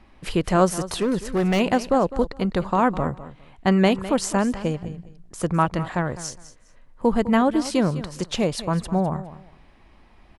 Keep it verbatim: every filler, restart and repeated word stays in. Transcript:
If he tells the truth, we may as well put into harbor and make for Sandhaven, said Martin Harris, who had now resumed the chase once more.